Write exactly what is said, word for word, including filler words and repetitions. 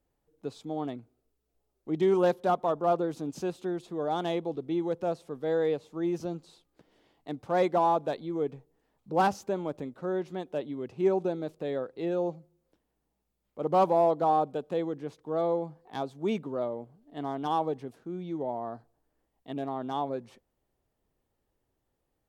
this morning. We do lift up our brothers and sisters who are unable to be with us for various reasons, and pray, God, that you would bless them with encouragement, that you would heal them if they are ill, but above all, God, that they would just grow as we grow in our knowledge of who you are and in our knowledge